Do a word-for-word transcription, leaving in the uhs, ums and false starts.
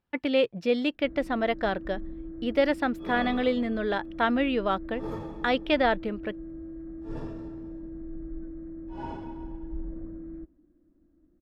തമിഴ്നാട്ടിലെ ജല്ലിക്കെട്ട് സമരക്കാർക്ക് ഇതര സംസ്ഥാനങ്ങളിൽ നിന്നുള്ള തമിഴ് യുവാക്കൾ ഐക്യദാർഢ്യം പ്രഖ്യാപിച്ചു.